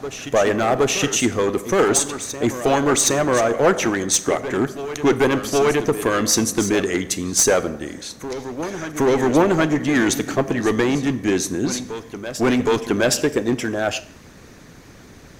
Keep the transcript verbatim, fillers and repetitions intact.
by Inaba Shichiho the First, a former samurai archery instructor who had been employed at the firm since the mid eighteen seventies. For over one hundred years, the company remained in business, winning both domestic and international